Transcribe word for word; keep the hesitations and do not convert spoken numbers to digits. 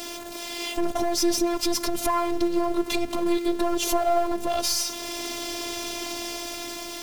And of course it's not just confined to younger people, it goes for all of us.